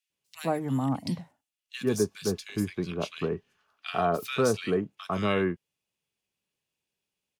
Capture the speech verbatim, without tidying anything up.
blow your mind. Yeah, there's, there's two things actually. Uh, firstly, I know